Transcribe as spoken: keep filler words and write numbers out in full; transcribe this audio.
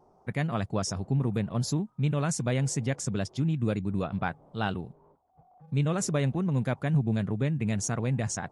Rekan oleh kuasa hukum Ruben Onsu, Minola Sebayang sejak sebelas Juni dua ribu dua puluh empat lalu. Minola Sebayang pun mengungkapkan hubungan Ruben dengan Sarwendah saat